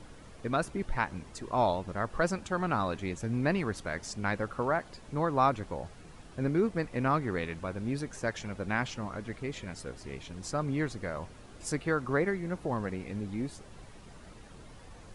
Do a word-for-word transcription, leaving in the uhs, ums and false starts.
It must be patent to all that our present terminology is in many respects neither correct nor logical, and the movement inaugurated by the music section of the National Education Association some years ago to secure greater uniformity in the use